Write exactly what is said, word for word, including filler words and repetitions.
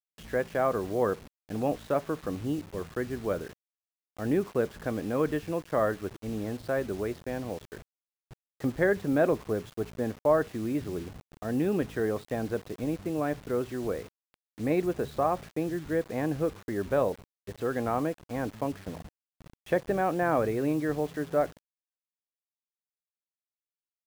stretch out or warp, and won't suffer from heat or frigid weather. Our new clips come at no additional charge with any inside the waistband holster. Compared to metal clips which bend far too easily, our new material stands up to anything life throws your way. Made with a soft finger grip and hook for your belt, it's ergonomic and functional. Check them out now at alien gear holsters dot com.